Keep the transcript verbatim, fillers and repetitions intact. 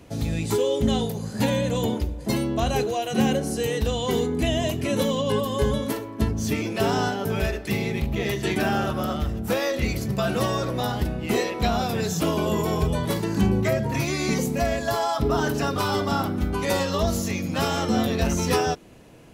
Y hizo un agujero para guardarse lo que quedó. Sin advertir que llegaba Félix Palorma y el cabezón. Qué triste la Pachamama quedó sin nada, García.